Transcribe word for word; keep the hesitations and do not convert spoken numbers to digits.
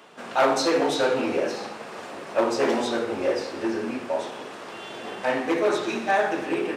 I would say most certainly yes. I would say most certainly yes. It is indeed possible. And because we have the great